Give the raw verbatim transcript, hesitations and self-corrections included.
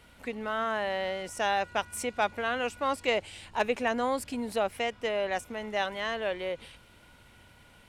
Aucunement, euh, ça participe à plein. Là, je pense qu'avec l'annonce qu'il nous a faite euh, la semaine dernière, là, le,